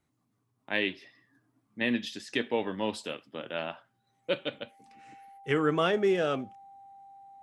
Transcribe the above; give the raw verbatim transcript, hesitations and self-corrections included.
I managed to skip over most of, but uh, it reminded me. Um,